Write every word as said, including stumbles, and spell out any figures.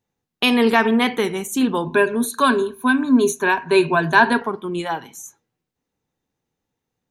En el gabinete de Silvio Berlusconi fue ministra de Igualdad de Oportunidades.